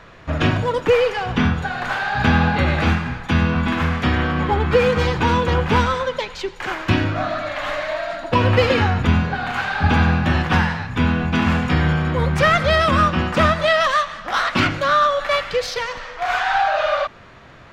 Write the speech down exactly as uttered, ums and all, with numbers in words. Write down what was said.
Shut